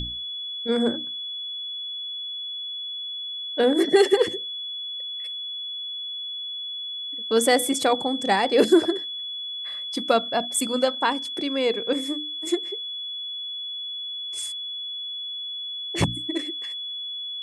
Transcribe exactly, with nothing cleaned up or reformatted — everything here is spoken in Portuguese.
Uhum. Você assiste ao contrário? Tipo, a, a segunda parte primeiro.